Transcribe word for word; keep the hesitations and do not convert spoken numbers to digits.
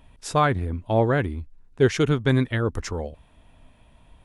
Beside him, already, there should have been an air patrol.